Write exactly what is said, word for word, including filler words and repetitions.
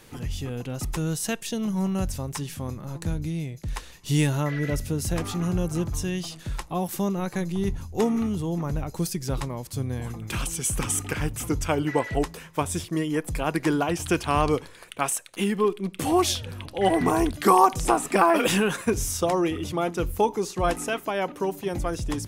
Breche das Perception hundertzwanzig von A K G. Hier haben wir das Perception hundertsiebzig, auch von A K G, um so meine Akustiksachen aufzunehmen. Und das ist das geilste Teil überhaupt, was ich mir jetzt gerade geleistet habe. Das Ableton Push. Oh mein Gott, ist das geil. Sorry, ich meinte Focusrite Sapphire Pro vierundzwanzig D S